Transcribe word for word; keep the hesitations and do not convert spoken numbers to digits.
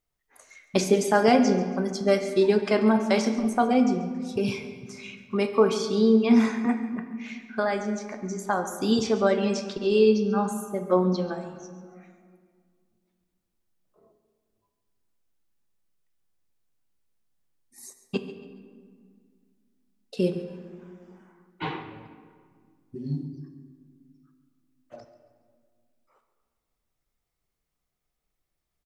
Mas teve salgadinho. Quando eu tiver filho, eu quero uma festa com salgadinho. Porque comer coxinha, roladinho de, ca- de salsicha, bolinha de queijo. Nossa, é bom demais. Que